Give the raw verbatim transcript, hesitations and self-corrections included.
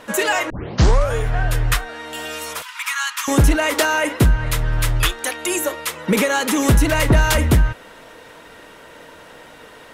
Till I do till I die. Me gonna do till I die.